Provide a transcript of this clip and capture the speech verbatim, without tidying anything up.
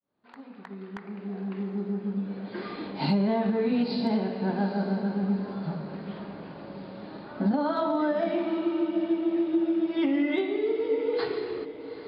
Every step of the way.